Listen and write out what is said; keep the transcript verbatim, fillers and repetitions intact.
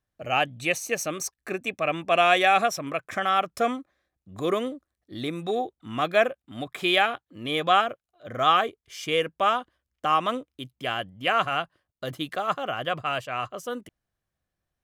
राज्यस्य संस्कृतिपरम्परायाः संरक्षणार्थं गुरुङ्ग्, लिम्बू, मगर्, मुखिया, नेवार्, राय्, शेर्पा, तामाङ्ग् इत्याद्याः अधिकाः राजभाषाः सन्ति।